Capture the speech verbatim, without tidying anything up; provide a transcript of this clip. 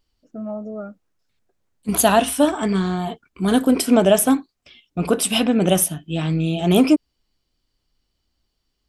في الموضوع. انت عارفة انا ما انا كنت في المدرسة، ما كنتش بحب المدرسة. يعني انا يمكن